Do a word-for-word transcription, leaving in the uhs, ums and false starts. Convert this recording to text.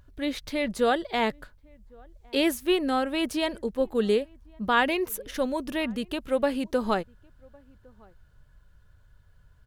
পৃষ্ঠের জল এক। এসভি নরওয়েজিয়ান উপকূলে বারেন্টস সমুদ্রের দিকে প্রবাহিত হয়।